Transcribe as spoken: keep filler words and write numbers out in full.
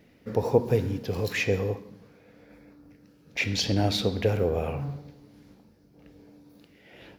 pochopení toho všeho, čím si nás obdaroval.